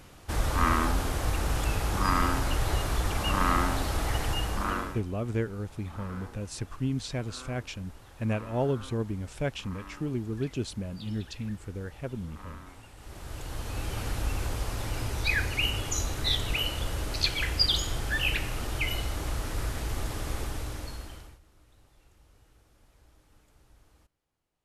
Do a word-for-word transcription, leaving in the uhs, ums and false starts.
They love their earthly home with that supreme satisfaction and that all-absorbing affection that truly religious men entertain for their heavenly home.